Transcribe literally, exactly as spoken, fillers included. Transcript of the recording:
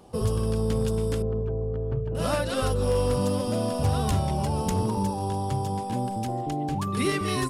Lọ́jọ́ kan, bí mi